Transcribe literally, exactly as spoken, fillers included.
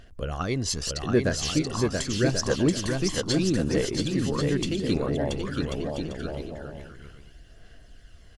But I insisted but I that she ought to rest at least fifteen days before undertaking a long journey.